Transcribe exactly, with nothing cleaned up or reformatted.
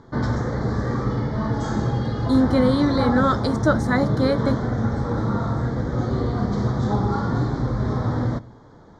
Increíble, ¿no? Esto, ¿sabes qué? Te...